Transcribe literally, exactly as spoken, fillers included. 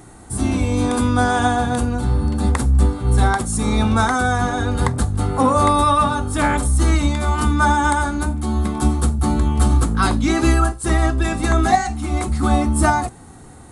Taxi man, taxi man, oh taxi man, I'll give you a tip if you make it quick.